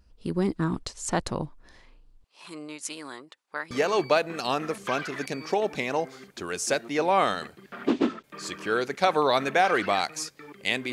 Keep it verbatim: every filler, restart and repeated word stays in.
He went out to settle in New Zealand, where he... Yellow button on the front of the control panel to reset the alarm. Secure the cover on the battery box. And be